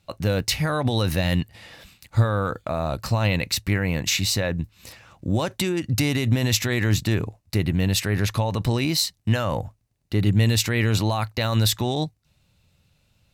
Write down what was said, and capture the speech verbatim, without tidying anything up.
the terrible event her uh, client experienced. She said, what do, did administrators do? Did administrators call the police? No. Did administrators lock down the school?